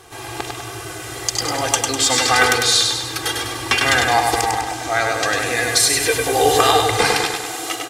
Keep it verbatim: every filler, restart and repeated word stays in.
What I like to do sometimes is turn it off on pilot right here and see if it blows out.